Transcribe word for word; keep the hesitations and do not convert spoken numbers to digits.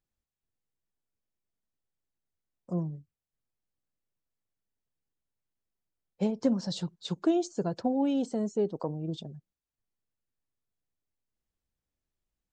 うん。え、でもさ、職、職員室が遠い先生とかもいるじゃない。